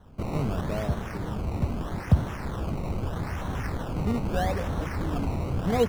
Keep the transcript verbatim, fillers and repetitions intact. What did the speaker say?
Oh my God. He said it. Hey,